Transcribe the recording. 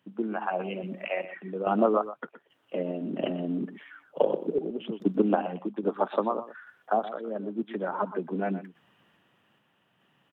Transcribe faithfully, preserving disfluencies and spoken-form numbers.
gudbin lahaayeen xildhibaanada oo ugu soo gudbin lahaayeen guddiga farsamada taas ayaa lagu jiraa hadda gunaanad